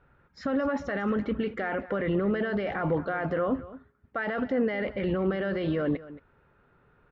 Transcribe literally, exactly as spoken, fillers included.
Solo bastará multiplicar por el número de Avogadro para obtener el número de iones.